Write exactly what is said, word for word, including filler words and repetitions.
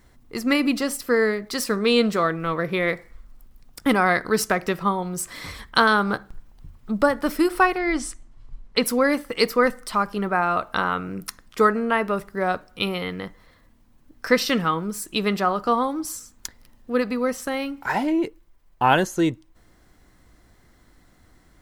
is maybe just for just for me and Jordan over here in our respective homes. Um, but the Foo Fighters, it's worth it's worth talking about. Um, Jordan and I both grew up in Christian homes, evangelical homes. Would it be worth saying? I honestly